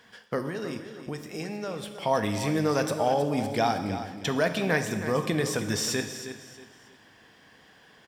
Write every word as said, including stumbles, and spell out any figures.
But really, within those parties, even though that's all we've gotten, to recognize the brokenness of the system,